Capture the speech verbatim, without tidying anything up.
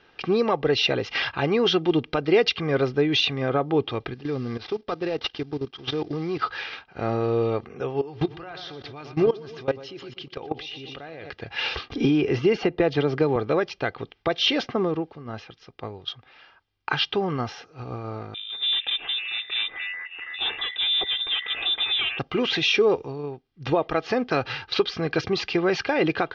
к ним обращались, они уже будут подрядчиками, раздающими работу определенными. Субподрядчики будут уже у них э, выпрашивать возможность войти в какие-то общие проекты. И здесь опять же разговор. Давайте так, вот по-честному руку на сердце положим. А что у нас... Э, плюс еще два процента в собственные космические войска, или как